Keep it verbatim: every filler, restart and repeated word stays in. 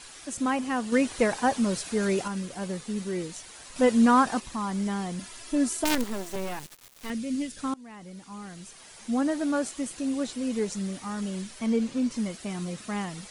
This might have wreaked their utmost fury on the other Hebrews, but not upon Nun, whose son Hosea had been his comrade in arms, one of the most distinguished leaders in the army, and an intimate family friend.